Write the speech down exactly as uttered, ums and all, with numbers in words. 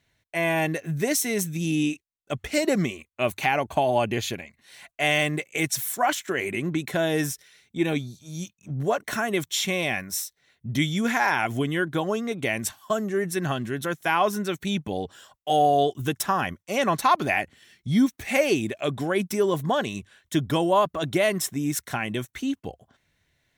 And this is the epitome of cattle call auditioning. And it's frustrating because, you know, y- what kind of chance do you have when you're going against hundreds and hundreds or thousands of people all the time? And on top of that, you've paid a great deal of money to go up against these kind of people.